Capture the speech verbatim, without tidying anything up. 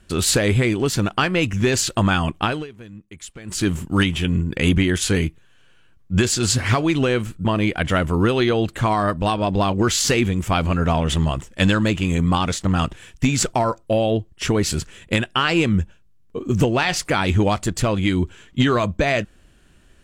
say, hey, listen, I make this amount. I live in expensive region A, B, or C. This is how we live, money. I drive a really old car, blah, blah, blah. We're saving five hundred dollars a month, and they're making a modest amount. These are all choices. And I am the last guy who ought to tell you you're a bad